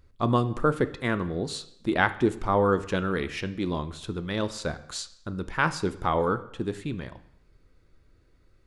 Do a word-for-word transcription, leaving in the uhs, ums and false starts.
Among perfect animals, the active power of generation belongs to the male sex, and the passive power to the female.